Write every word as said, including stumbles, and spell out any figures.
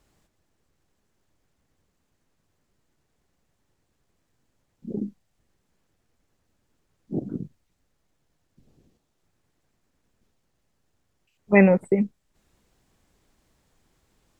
Bueno, sí.